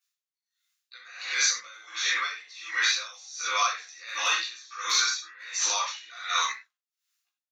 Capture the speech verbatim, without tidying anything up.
The mechanism by which invading tumor cells survived the analysis process remains largely unknown.